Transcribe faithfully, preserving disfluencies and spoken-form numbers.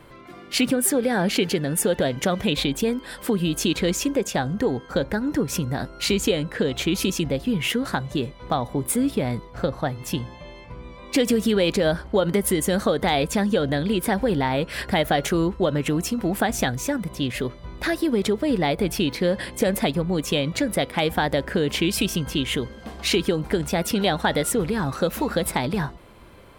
使用塑料甚至能缩短装配时间，赋予汽车新的强度和刚度性能，实现可持续性的运输行业，保护资源和环境。这就意味着我们的子孙后代将有能力在未来开发出我们如今无法想象的技术。它意味着未来的汽车将采用目前正在开发的可持续性技术，使用更加轻量化的塑料和复合材料。